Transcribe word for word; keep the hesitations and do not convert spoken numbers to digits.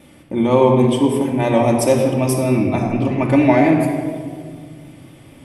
اللي هو بنشوف احنا لو هنسافر مثلا هنروح مكان معين،